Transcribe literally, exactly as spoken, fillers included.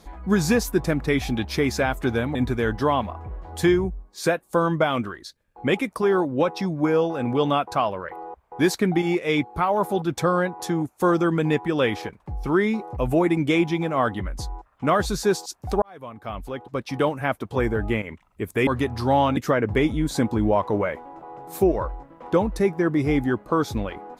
Resist the temptation to chase after them into their drama. two. Set firm boundaries. Make it clear what you will and will not tolerate. This can be a powerful deterrent to further manipulation. three. Avoid engaging in arguments. Narcissists thrive on conflict, but you don't have to play their game. If they get drawn to try to bait you, simply walk away. four. Don't take their behavior personally.